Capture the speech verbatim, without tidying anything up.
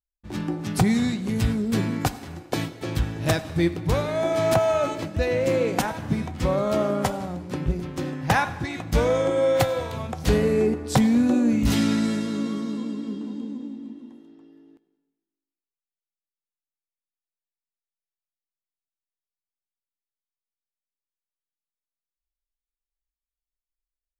to you. Happy birthday, happy birthday, happy birthday to you.